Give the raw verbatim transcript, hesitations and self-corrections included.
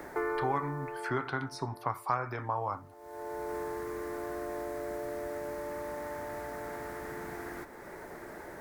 Faktoren führten zum Verfall der Mauern.